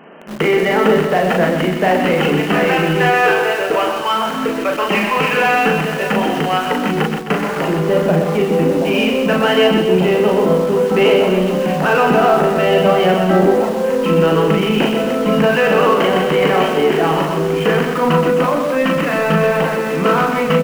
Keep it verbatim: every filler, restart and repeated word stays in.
Et dans le stade, ça dit ça, c'est une c'est pas ton là, c'est pour moi. Je sais pas ce que tu dis, ta manière de bouger dans tout fait. Alors là, mais dans l'amour, tu me donnes envie, tu me donnes de l'eau, bien c'est dans tes dents. J'aime comment tu danses, ma vie.